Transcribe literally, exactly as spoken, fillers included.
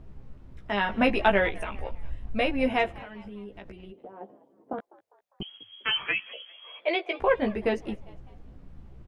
Uh, maybe other example. Maybe you have currently a belief that, and it's important because if